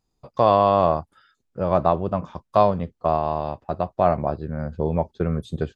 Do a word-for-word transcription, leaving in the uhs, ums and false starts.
아까 내가 나보단 가까우니까 바닷바람 맞으면서 음악 들으면 진짜